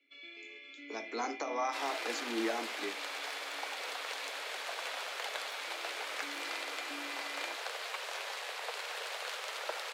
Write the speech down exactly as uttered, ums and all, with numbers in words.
La planta baja es muy amplia.